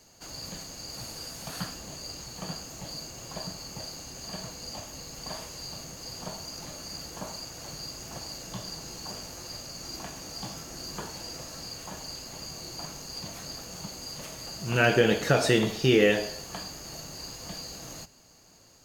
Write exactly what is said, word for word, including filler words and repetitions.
I'm now going to cut in here